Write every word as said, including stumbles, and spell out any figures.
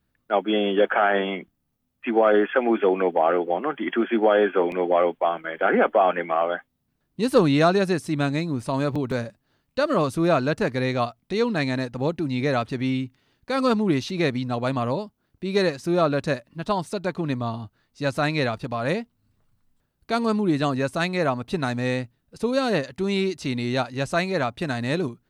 နောက်ပြီးရခိုင်စီးပွားရေးစက်မှုဇုံတို့ဘာလို့ပေါ့နော်ဒီအထူးစီးပွားရေးဇုံတို့ဘာလို့ပါမယ်ဒါတွေကပါနေမှာပဲမြစ်ဆုံရေအားလျှပ်စစ်စီမံကိန်းကိုဆောင်ရွက်ဖို့အတွက်တပ်မတော်အစိုးရလက်ထက်ကလေးကတရုတ်နိုင်ငံနဲ့သဘောတူညီခဲ့တာဖြစ်ပြီးကန့်ကွက်မှုတွေရှိခဲ့ပြီးနောက်ပိုင်းမှာတော့ပြီးခဲ့တဲ့အစိုးရလက်ထက်၂၀၁၁ခုနှစ်မှာရပ်ဆိုင်းခဲ့တာဖြစ်ပါတယ်ကန့်ကွက်မှုတွေကြောင့်ရပ်ဆိုင်းခဲ့တာမဖြစ်နိုင်ပဲအစိုးရရဲ့အတွင်းရေးအခြေအနေအရရပ်ဆိုင်းခဲ့တာဖြစ်နိုင်တယ်လို့